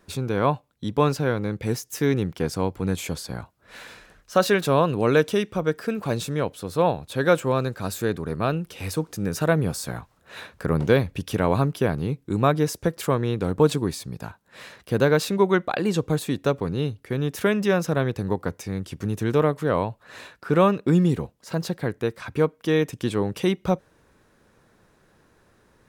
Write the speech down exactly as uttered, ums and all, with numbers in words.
신데요. 이번 사연은 베스트님께서 보내주셨어요. 사실 전 원래 케이팝에 큰 관심이 없어서 제가 좋아하는 가수의 노래만 계속 듣는 사람이었어요. 그런데 비키라와 함께하니 음악의 스펙트럼이 넓어지고 있습니다. 게다가 신곡을 빨리 접할 수 있다 보니 괜히 트렌디한 사람이 된 것 같은 기분이 들더라고요. 그런 의미로 산책할 때 가볍게 듣기 좋은 케이팝